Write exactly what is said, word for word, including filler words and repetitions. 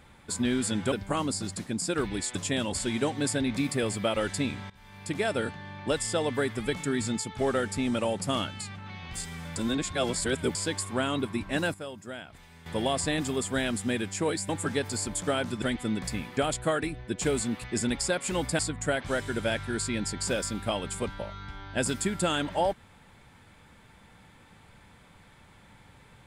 this news and don't promises to considerably the channel so you don't miss any details about our team. Together, let's celebrate the victories and support our team at all times. In the the sixth round of the N F L Draft, the Los Angeles Rams made a choice. Don't forget to subscribe to strengthen the team. Josh Carty, the chosen, is an exceptional test track record of accuracy and success in college football. As a two-time all